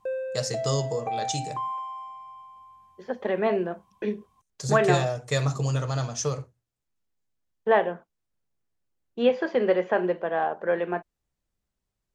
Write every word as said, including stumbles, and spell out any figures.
y hace todo por la chica. Eso es tremendo. Entonces bueno, queda, queda más como una hermana mayor. Claro. Y eso es interesante para problematizar